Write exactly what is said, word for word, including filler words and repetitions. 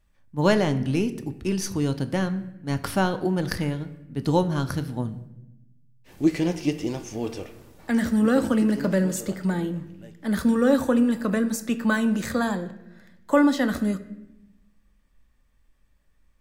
מורה לאנגלית ופעיל זכויות אדם מהכפר אום אל-חיר בדרום הר חברון. We cannot get enough water. אנחנו לא יכולים לקבל מספיק מים. אנחנו לא יכולים לקבל מספיק מים בכלל. כל מה שאנחנו